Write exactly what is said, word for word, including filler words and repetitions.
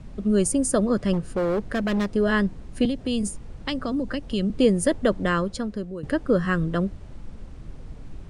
một người sinh sống ở thành phố Cabanatuan, Philippines. Anh có một cách kiếm tiền rất độc đáo trong thời buổi các cửa hàng đóng